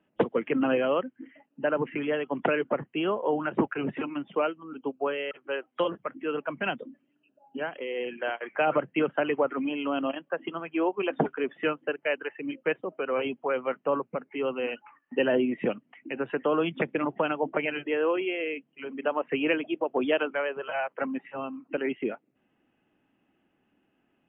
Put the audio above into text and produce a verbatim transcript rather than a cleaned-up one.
por cualquier navegador, da la posibilidad de comprar el partido o una suscripción mensual donde tú puedes ver todos los partidos del campeonato. Ya, eh, la, cada partido sale cuatro mil novecientos noventa, si no me equivoco, y la suscripción cerca de trece mil pesos, pero ahí puedes ver todos los partidos de, de la división. Entonces, todos los hinchas que no nos pueden acompañar el día de hoy, eh, los invitamos a seguir al equipo, a apoyar a través de la transmisión televisiva.